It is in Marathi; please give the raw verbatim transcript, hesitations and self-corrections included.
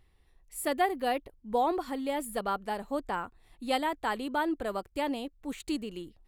सदर गट बॉम्ब हल्ल्यास जबाबदार होता, याला तालिबान प्रवक्त्याने पुष्टी दिली.